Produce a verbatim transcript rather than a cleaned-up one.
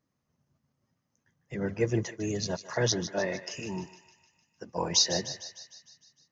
"They were given to me as a present by a king," the boy said.